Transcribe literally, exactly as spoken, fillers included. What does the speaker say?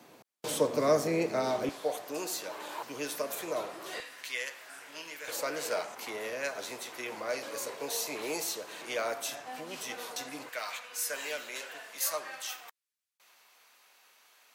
Só trazem a importância do resultado final, que é universalizar, que é a gente ter mais essa consciência e a atitude de linkar saneamento e saúde.